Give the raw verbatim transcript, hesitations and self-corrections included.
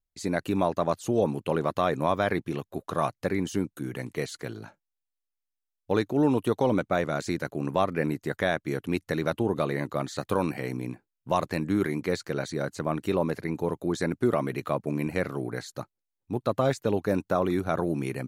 Sinä kimaltavat suomut olivat ainoa väripilkku kraatterin synkkyyden keskellä. Oli kulunut jo kolme päivää siitä, kun Vardenit ja kääpiöt mittelivät Urgalien kanssa Trondheimin, Vartendyrin keskellä sijaitsevan kilometrin korkuisen pyramidikaupungin herruudesta, mutta taistelukenttä oli yhä ruumiiden